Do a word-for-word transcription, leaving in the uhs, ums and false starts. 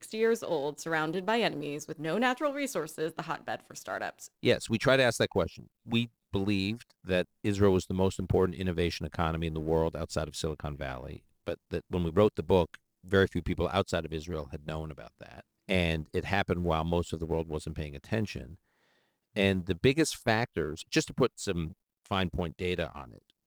sixty years old, surrounded by enemies, with no natural resources, the hotbed for startups? Yes, we try to ask that question. We believed that Israel was the most important innovation economy in the world outside of Silicon Valley, but that when we wrote the book, very few people outside of Israel had known about that. And it happened while most of the world wasn't paying attention. And the biggest factors, just to put some fine point data on it,